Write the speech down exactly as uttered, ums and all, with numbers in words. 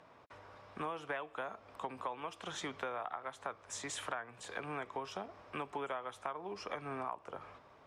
No es veu que, com que el nostre ciutadà ha gastat sis francs en una cosa, no podrà gastar-los en una altra.